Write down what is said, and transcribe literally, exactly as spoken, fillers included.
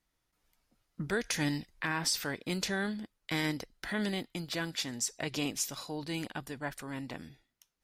Bertrand asked for interim and permanent injunctions against the holding of the referendum.